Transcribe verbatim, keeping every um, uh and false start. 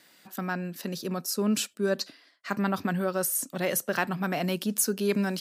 Wenn man, finde ich, Emotionen spürt, hat man noch mal ein höheres oder ist bereit, noch mal mehr Energie zu geben. Und